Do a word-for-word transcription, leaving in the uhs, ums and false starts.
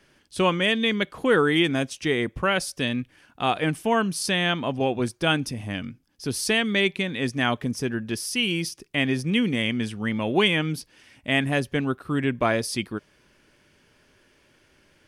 So a man named McQuarrie, and that's J A. Preston, uh, informs Sam of what was done to him. So Sam Macon is now considered deceased, and his new name is Remo Williams, and has been recruited by a secret.